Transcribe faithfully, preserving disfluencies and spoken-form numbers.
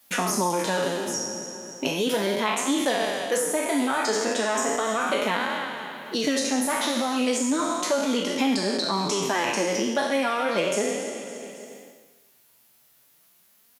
from smaller tokens. And even impacts Ether, the second largest crypto asset by market cap. Ether's transaction volume is not totally dependent on DeFi activity, but they are related.